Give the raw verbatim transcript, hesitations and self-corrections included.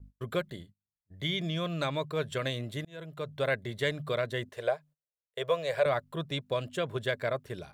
ଦୁର୍ଗଟି D ନିଓନ ନାମକ ଜଣେ ଇଞ୍ଜିନିୟରଙ୍କ ଦ୍ୱାରା ଡିଜାଇନ୍ କରାଯାଇଥିଲା ଏବଂ ଏହାର ଆକୃତି ପଞ୍ଚଭୁଜାକାର ଥିଲା ।